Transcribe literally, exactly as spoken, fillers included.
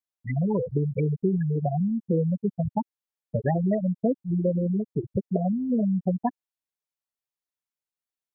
Nếu ở bên em cứ hay bán thêm mấy cái phong cách, thật ra nếu em thích đi bên em nó chỉ thích bán phong cách.